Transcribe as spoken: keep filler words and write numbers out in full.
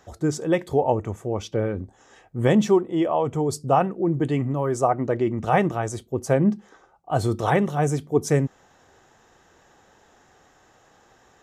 das Elektroauto vorstellen. Wenn schon E-Autos, dann unbedingt neu, sagen dagegen dreiunddreißig Prozent. Also dreiunddreißig Prozent